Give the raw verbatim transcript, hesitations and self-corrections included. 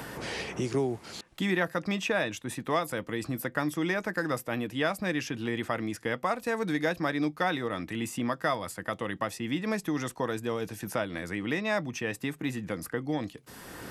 игру. Кивирях отмечает, что ситуация прояснится к концу лета, когда станет ясно, решит ли реформистская партия выдвигать Марину Кальюрант или Сима Калласа, который, по всей видимости, уже скоро сделает официальное заявление об участии в президентской гонке.